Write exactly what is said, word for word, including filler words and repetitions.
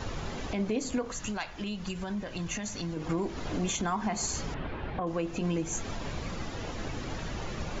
And this looks likely given the interest in the group, which now has a waiting list.